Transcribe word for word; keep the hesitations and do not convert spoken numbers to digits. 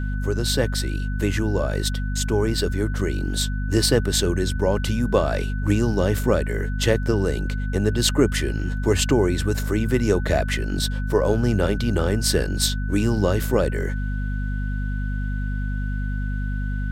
For the sexy, visualized stories of your dreams, this episode is brought to you by Real Life Writer. Check the link in the description for stories with free video captions for only ninety-nine cents. Real Life Writer.